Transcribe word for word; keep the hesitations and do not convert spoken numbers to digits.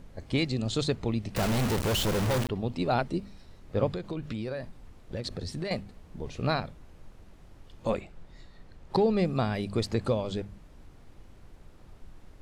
Saccheggi, non so se politicamente fossero molto motivati, però per colpire l'ex presidente Bolsonaro. Poi, come mai queste cose?